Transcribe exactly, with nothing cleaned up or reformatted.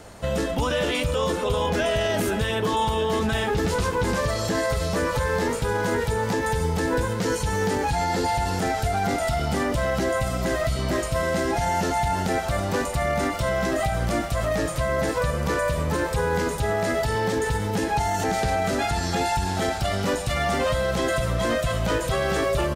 Bude li to kolo bez nebone?